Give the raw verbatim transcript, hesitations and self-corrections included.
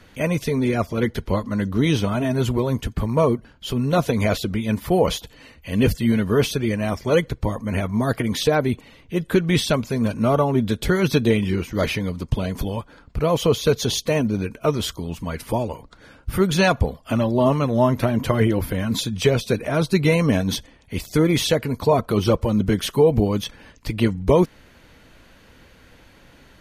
anything the athletic department agrees on and is willing to promote, so nothing has to be enforced. And if the university and athletic department have marketing savvy, it could be something that not only deters the dangerous rushing of the playing floor, but also sets a standard that other schools might follow. For example, an alum and longtime Tar Heel fan suggests that as the game ends, a thirty-second clock goes up on the big scoreboards to give both